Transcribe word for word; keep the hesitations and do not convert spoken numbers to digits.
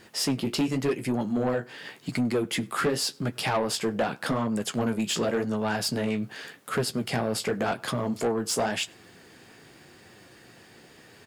sink your teeth into it. If you want more, you can go to chris mcallister dot com. That's one of each letter in the last name. chris mcallister dot com forward slash